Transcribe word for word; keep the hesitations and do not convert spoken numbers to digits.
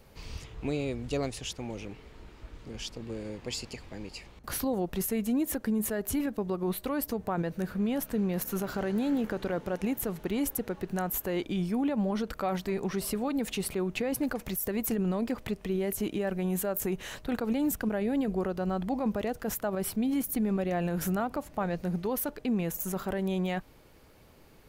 Мы делаем все, что можем, чтобы почтить их память. К слову, присоединиться к инициативе по благоустройству памятных мест и мест захоронений, которая продлится в Бресте по пятнадцатое июля, может каждый. Уже сегодня в числе участников представители многих предприятий и организаций. Только в Ленинском районе города над Бугом порядка ста восьмидесяти мемориальных знаков, памятных досок и мест захоронения.